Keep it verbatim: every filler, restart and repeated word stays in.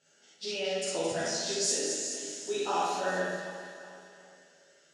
G N's cold pressed juices. We offer